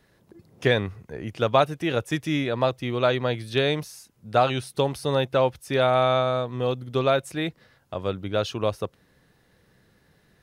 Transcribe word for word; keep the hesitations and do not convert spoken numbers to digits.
כן, התלבטתי, רציתי, אמרתי אולי מייק ג'יימס, דריוס תומפסון הייתה אופציה מאוד גדולה אצלי, אבל בגלל שהוא לא עשה